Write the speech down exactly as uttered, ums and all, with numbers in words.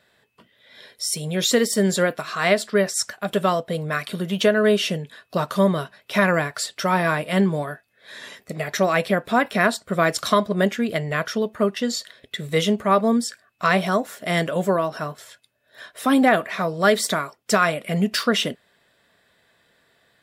Senior citizens are at the highest risk of developing macular degeneration, glaucoma, cataracts, dry eye, and more. The Natural Eye Care podcast provides complementary and natural approaches to vision problems, eye health, and overall health. Find out how lifestyle, diet, and nutrition